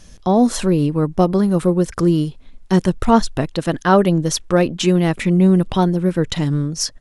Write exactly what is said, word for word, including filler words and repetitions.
All three were bubbling over with glee at the prospect of an outing this bright June afternoon upon the River Thames.